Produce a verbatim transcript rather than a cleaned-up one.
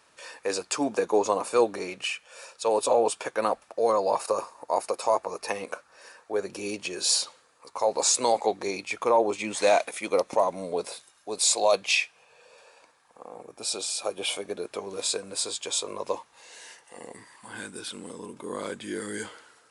is a tube that goes on a fill gauge, so it's always picking up oil off the off the top of the tank where the gauge is. It's called a snorkel gauge. You could always use that if you got a problem with with sludge. Uh, but this is, I just figured to throw this in. This is just another. Um, I had this in my little garage area.